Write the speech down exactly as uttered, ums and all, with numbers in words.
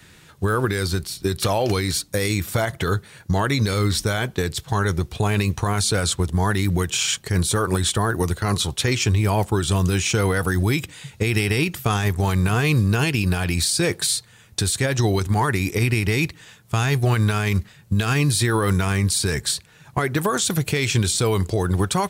Wherever it is, it's it's always a factor. Marty knows that. It's part of the planning process with Marty, which can certainly start with a consultation he offers on this show every week. eight eight eight, five one nine, nine zero nine six. To schedule with Marty, eight eight eight, five one nine, nine zero nine six. All right, diversification is so important. We're talking